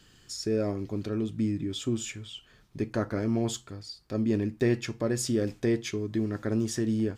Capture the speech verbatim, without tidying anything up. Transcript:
se daban contra los vidrios sucios de caca de moscas. También el techo parecía el techo de una carnicería,